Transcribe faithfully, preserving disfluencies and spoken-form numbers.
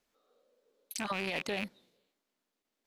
哦，也对。